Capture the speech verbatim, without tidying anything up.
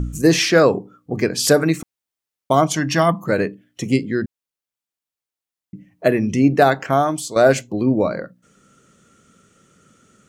This show will get a seventy-five dollars sponsored job credit to get your at Indeed.com slash Blue Wire.